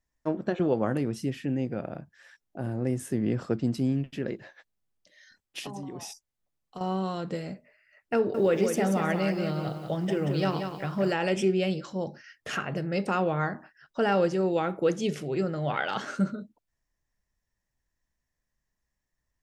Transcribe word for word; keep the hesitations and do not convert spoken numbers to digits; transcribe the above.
但是我玩的游戏是那个，呃，类似于和平精英之类的吃鸡游戏。哦，哦对，哎，我我之前玩那个王者荣耀，然后来了这边以后卡的没法玩，后来我就玩国际服又能玩了。